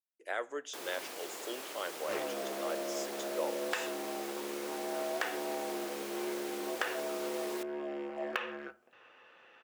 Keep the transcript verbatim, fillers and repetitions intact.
The average national full-time wage is ninety-six dollars.